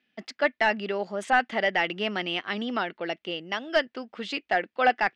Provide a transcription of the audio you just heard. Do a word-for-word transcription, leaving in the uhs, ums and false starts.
ಅಚ್ಚುಕಟ್ಟಾಗಿರೋ ಹೊಸ ಥರದ ಅಡ್ಗೆ ಮನೆ ಅಣಿ ಮಾಡ್ಕೊಳಕ್ಕೆ ನಂಗಂತೂ ಖುಷಿ ತಡ್ಕೊಳಕ್ಕಾಗ್ತಿಲ್ಲ.